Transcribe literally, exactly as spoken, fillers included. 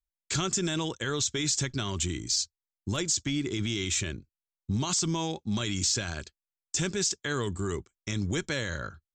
Continental Aerospace Technologies, Lightspeed Aviation, Massimo Mighty Sat, Tempest Aero Group, and Whip Air.